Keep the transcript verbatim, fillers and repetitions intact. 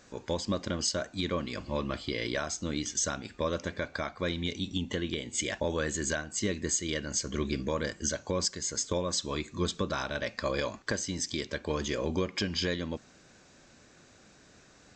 posmatram sa ironijom, odmah je jasno iz samih podataka kakva im je i inteligencija. Ovo je zezancija gde se jedan sa drugim bore za koske sa stola svojih gospodara, rekao je on. Kasinski je takođe ogorčen željom